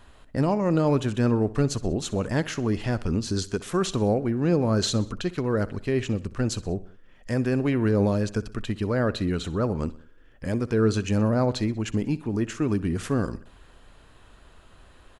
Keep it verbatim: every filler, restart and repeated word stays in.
In all our knowledge of general principles, what actually happens is that first of all, we realize some particular application of the principle, and then we realize that the particularity is irrelevant, and that there is a generality which may equally truly be affirmed.